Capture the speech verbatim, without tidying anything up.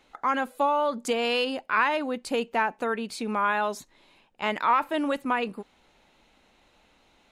On a fall day, I would take that thirty-two miles, and often with my